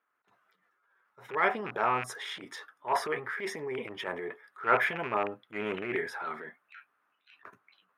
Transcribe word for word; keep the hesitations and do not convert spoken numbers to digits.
A thriving balance sheet also increasingly engendered corruption among union leaders, however.